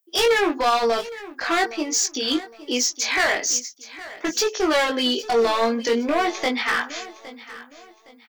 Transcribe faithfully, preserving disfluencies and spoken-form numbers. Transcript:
inner wall of Karpinski is terraced, particularly along the northern half.